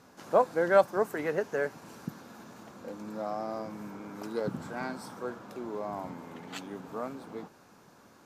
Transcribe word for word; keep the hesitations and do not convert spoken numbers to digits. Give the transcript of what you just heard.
Oh, better get off the road before you get hit there. And um, we got transferred to um, New Brunswick.